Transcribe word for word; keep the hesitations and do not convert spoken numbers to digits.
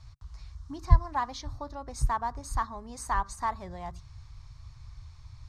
می توان روش خود را به سبد سهامی سبزتر هدایت کرد.